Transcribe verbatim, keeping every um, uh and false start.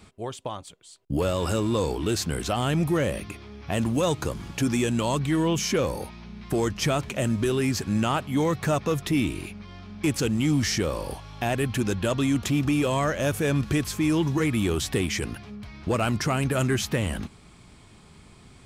or sponsors. Well, hello, listeners. I'm Greg, and welcome to the inaugural show for Chuck and Billy's Not Your Cup of Tea. It's a new show added to the W T B R F M Pittsfield radio station. What I'm trying to understand